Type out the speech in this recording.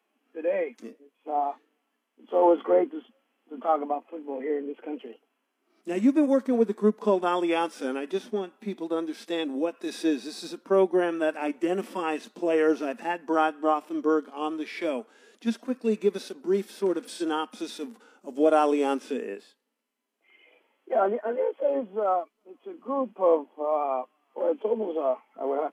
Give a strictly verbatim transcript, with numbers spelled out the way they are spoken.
today. It's uh, it's always great to to talk about football here in this country. Now, you've been working with a group called Alianza, and I just want people to understand what this is. This is a program that identifies players. I've had Brad Rothenberg on the show. Just quickly give us a brief sort of synopsis of, of what Alianza is. Yeah, Alianza is uh, it's a group of, uh, or it's almost a, I would have